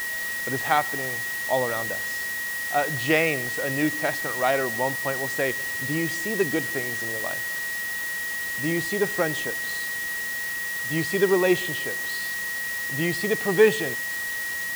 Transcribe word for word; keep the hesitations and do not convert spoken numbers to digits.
but is happening all around us. Uh, James, a New Testament writer, at one point will say, do you see the good things in your life? Do you see the friendships? Do you see the relationships? Do you see the provision?